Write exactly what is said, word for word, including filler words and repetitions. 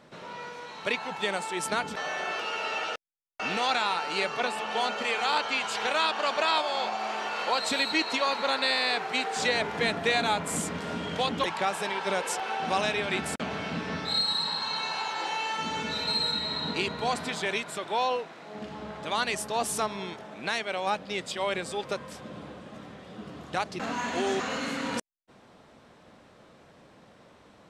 Prikupljena su i značajna. Nora je brz u kontri, Radić, hrabro, bravo! Hoće li biti odbrane? Biće peterac. Potom i kazneni udarac Valerio Rizzo. I postiže Rizzo gol. dvanaest osam. Najverovatnije će ovaj rezultat dati u